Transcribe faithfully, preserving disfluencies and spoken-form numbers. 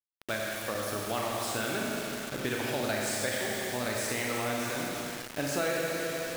left for a sort of one-off sermon, a bit of a holiday special, holiday standalone sermon. And so